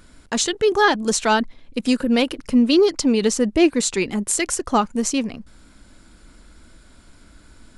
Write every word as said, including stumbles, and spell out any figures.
I should be glad, Lestrade, if you could make it convenient to meet us at Baker Street at six o'clock this evening.